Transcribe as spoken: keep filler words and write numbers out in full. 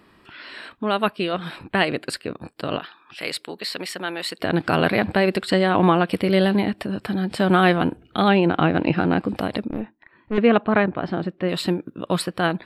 Mulla on vakio päivityskin tuolla Facebookissa, missä mä myös sitten aina gallerian päivityksen ja omallakin tililläni, että tota, se on aivan, aina aivan ihanaa, kun taide myy. Ja vielä parempaa se on sitten, jos se ostetaan